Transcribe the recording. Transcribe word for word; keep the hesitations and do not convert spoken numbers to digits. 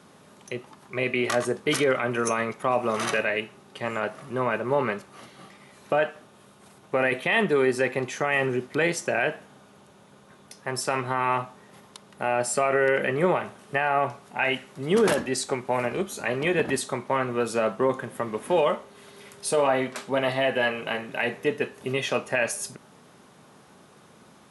it maybe has a bigger underlying problem that I cannot know at the moment. But what I can do is I can try and replace that and somehow uh, solder a new one. Now I knew that this component, oops, I knew that this component was uh, broken from before, so I went ahead and, and I did the initial tests.